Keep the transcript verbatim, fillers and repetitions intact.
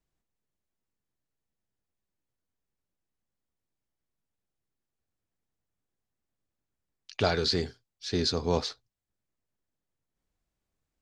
Claro, sí, sí, sos vos.